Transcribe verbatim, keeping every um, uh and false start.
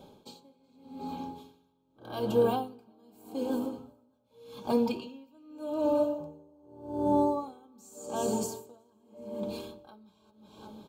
I drank my fill, and even though I'm satisfied, I'm, I'm,